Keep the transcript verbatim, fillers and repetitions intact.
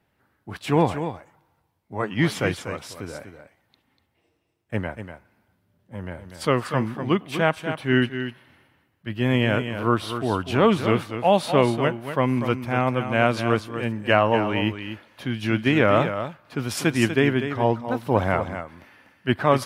with joy, joy what you what say, you say to us today. today. Amen. Amen. Amen. Amen. So, so from, from Luke, Luke chapter two, beginning at, at verse four, four Joseph, Joseph also went from, from the town of Nazareth in Galilee to Judea, to the city of David called Bethlehem, because